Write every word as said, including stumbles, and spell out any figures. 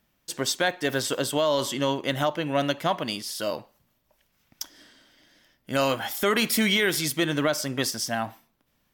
perspective as as well as, you know, in helping run the companies. So, you know, thirty-two years he's been in the wrestling business now.